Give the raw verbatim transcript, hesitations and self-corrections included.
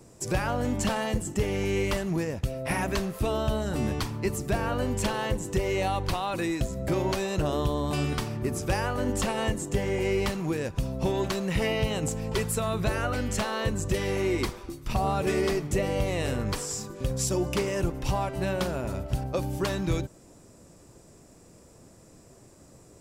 It's Valentine's Day and we're having fun. It's Valentine's Day, our party's going on. It's Valentine's Day and we're holding hands. It's our Valentine's Day party dance. So get a partner, a friend or